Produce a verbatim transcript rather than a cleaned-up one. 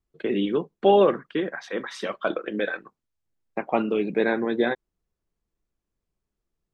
que digo, porque hace demasiado calor en verano. O sea, cuando es verano allá